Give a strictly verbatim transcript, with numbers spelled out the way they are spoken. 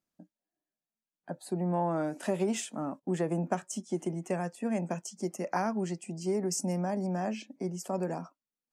absolument euh, très riche, hein, où j'avais une partie qui était littérature et une partie qui était art, où j'étudiais le cinéma, l'image et l'histoire de l'art.